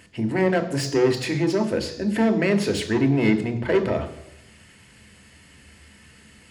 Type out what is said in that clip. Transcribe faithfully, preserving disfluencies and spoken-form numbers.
He ran up the stairs to his office and found Mansus reading the evening paper.